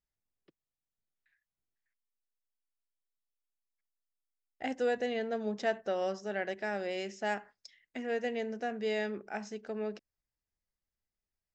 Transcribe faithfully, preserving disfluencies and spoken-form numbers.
Estuve teniendo mucha tos, dolor de cabeza. Estuve teniendo también así como